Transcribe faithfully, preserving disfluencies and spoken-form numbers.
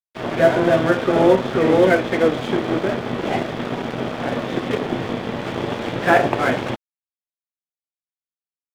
Got the number, cool, cool. Try to take out the shoes with it. Okay. Alright.